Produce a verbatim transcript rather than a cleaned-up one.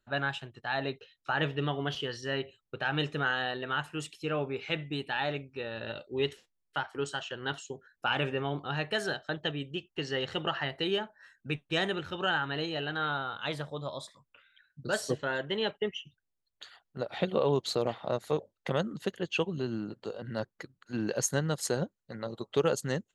تعبان عشان تتعالج، فعارف دماغه ماشيه ازاي، وتعاملت مع اللي معاه فلوس كتيره وبيحب يتعالج آه، ويدفع فلوس عشان نفسه، فعارف دماغه وهكذا. فانت بيديك زي خبره حياتيه بجانب الخبره العمليه اللي انا عايز اخدها اصلا. بس بالظبط. فالدنيا بتمشي. لا، حلو قوي بصراحة. ف... كمان فكرة شغل ال... انك الاسنان نفسها، انك دكتور اسنان،